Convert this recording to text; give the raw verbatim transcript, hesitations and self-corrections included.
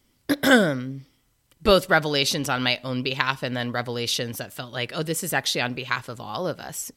both revelations on my own behalf and then revelations that felt like, oh, this is actually on behalf of all of us.